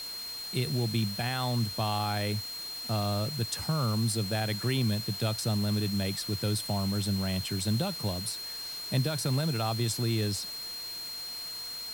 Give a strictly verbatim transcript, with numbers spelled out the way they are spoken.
it will be bound by uh, the terms of that agreement that Ducks Unlimited makes with those farmers and ranchers and duck clubs. And Ducks Unlimited obviously is